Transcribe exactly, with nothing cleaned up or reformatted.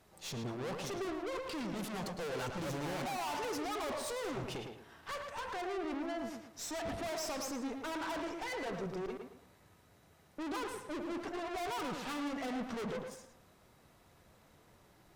Should be working. Should be working. If not all, at least one. Or at least one or two. Okay. How, how can we remove fuel subsidy and at the end of the day, we don't, we, we, we are not refining any products.